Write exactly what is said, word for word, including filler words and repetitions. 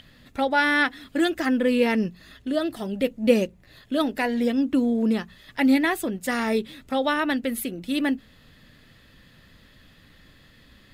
เพราะว่าเรื่องการเรียนเรื่องของเด็กๆเรื่องของการเลี้ยงดูเนี่ยอันนี้น่าสนใจเพราะว่ามันเป็นสิ่งที่มัน